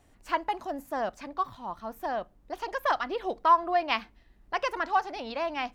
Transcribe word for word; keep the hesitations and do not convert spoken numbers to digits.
ฉันเป็นคนเสิร์ฟฉันก็ขอเขาเสิร์ฟและฉันก็เสิร์ฟอันที่ถูกต้องด้วยไงแล้วแกจะมาโทษฉันอย่างนี้ได้ไง